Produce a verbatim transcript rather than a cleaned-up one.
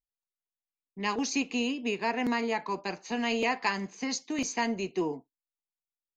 Nagusiki bigarren mailako pertsonaiak antzeztu izan ditu.